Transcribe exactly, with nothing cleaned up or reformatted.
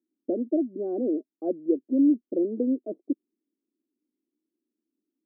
तंत्रज्ञाने अद्य किं ट्रेंडिंग अस्ति?